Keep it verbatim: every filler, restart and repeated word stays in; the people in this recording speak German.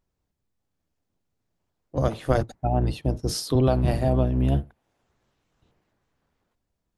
Boah, ich weiß gar nicht mehr, das ist so lange her bei mir.